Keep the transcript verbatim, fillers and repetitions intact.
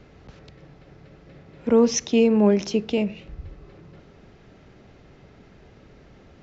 русские мультики